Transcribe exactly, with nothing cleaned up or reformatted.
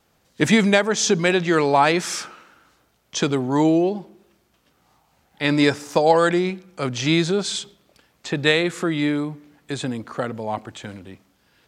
If you've never submitted your life to the rule and the authority of Jesus, today for you is an incredible opportunity.